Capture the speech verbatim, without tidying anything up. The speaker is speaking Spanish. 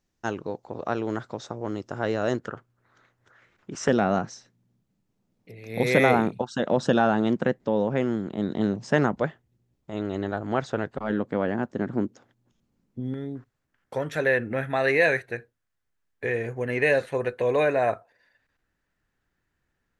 algo, co- algunas cosas bonitas ahí adentro y se la das. O se la dan, Ey, o se, o se la dan entre todos en, en, en la cena, pues, en, en el almuerzo, en el que, vay- lo que vayan a tener juntos. mm, cónchale, no es mala idea, ¿viste? Eh, es buena idea, sobre todo lo de la,